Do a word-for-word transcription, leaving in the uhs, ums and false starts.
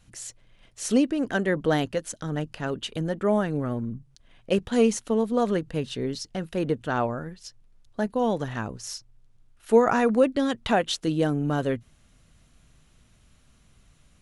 sleeping under blankets on a couch in the drawing room, a place full of lovely pictures and faded flowers, like all the house. For I would not touch the young mother